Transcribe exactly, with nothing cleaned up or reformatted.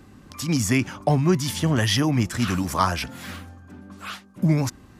optimiser en modifiant la géométrie de l'ouvrage ou en